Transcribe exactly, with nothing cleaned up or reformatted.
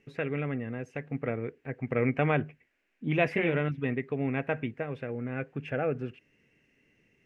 salgo en la mañana es a comprar, a comprar un tamal. Y la señora Sí, nos vende como una tapita, o sea, una cucharada, dos